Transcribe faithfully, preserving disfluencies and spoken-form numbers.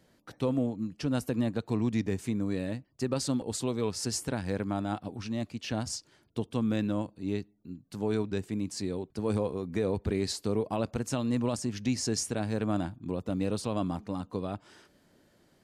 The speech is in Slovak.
K tomu, čo nás tak nejak ako ľudí definuje. Teba som oslovil sestra Hermana a už nejaký čas toto meno je tvojou definíciou tvojho geopriestoru, ale predsa nebola si vždy sestra Hermana. Bola tam Jaroslava Matláková.